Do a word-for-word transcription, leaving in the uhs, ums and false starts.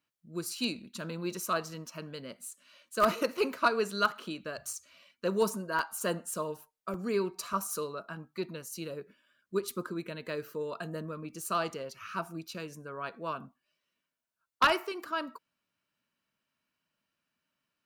was huge. I mean, we decided in ten minutes. So I think I was lucky that there wasn't that sense of a real tussle and goodness, you know, which book are we going to go for? And then when we decided, have we chosen the right one? I think I'm